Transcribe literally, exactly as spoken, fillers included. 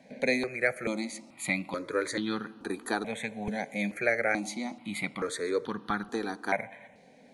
Predio Miraflores se encontró al señor Ricardo Segura en flagrancia y se procedió por parte de la C A R